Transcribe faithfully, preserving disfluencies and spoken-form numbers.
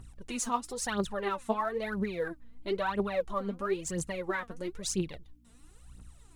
but these hostile sounds were now far in their rear and died away upon the breeze as they rapidly proceeded.